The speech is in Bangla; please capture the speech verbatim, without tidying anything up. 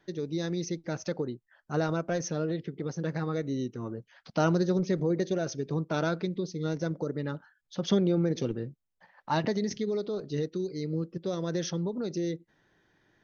যদি আমি সেই কাজটা করি তাহলে আমার প্রায় স্যালারির ফিফটি পার্সেন্ট টাকা আমাকে দিয়ে দিতে হবে। তো তার মধ্যে যখন সেই ভয়টা চলে আসবে তখন তারাও কিন্তু সিগন্যাল জাম্প করবে না, সবসময় নিয়ম মেনে চলবে। আর একটা জিনিস কি বলতো, যেহেতু এই মুহূর্তে তো আমাদের সম্ভব নয় যে